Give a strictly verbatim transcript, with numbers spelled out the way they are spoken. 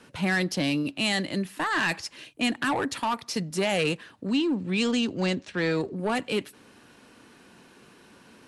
parenting. And in fact, in our talk today, we really went through what it